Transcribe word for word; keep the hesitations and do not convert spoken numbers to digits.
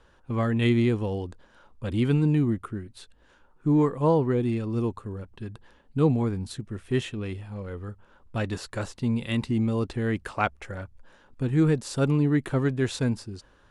of our Navy of old, but even the new recruits, who were already a little corrupted, no more than superficially, however, by disgusting anti-military claptrap, but who had suddenly recovered their senses,